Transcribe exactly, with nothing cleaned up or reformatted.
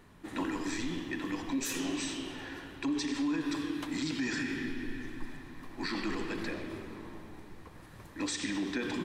dans leur vie et dans leur conscience, dont ils vont être libérés au jour de leur baptême, lorsqu'ils vont être